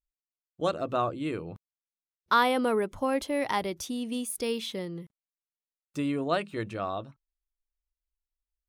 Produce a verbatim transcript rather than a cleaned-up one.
What about you? I am a reporter at a T V station. Do you like your job?